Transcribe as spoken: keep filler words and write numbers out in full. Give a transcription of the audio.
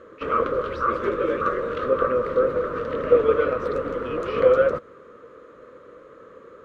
Choppers. Look no further. Each